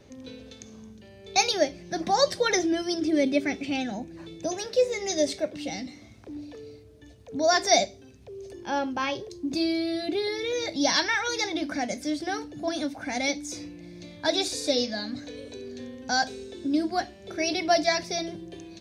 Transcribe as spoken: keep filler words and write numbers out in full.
Anyway, the Bald Squad is moving to a different channel. The link is in the description. Well, that's it. Um, bye. Do, do, do. Yeah, I'm not really going to do credits. There's no point of credits. I'll just say them. Uh, new one created by Jackson.